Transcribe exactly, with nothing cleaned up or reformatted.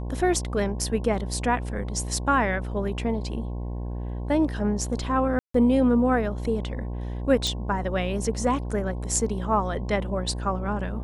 The first glimpse we get of Stratford is the spire of Holy Trinity. Then comes the tower of the new Memorial Theater, which, by the way, is exactly like the City Hall at Dead Horse, Colorado.